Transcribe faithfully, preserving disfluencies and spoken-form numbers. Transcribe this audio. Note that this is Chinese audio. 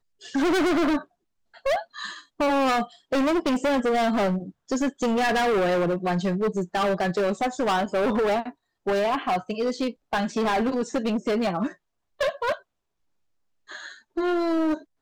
哦，诶，那个冰室真的很就是惊讶到我诶，我都完全不知道。我感觉我下次玩的时候，我要我也要好心一直去帮其他路吃冰鲜鸟。嗯，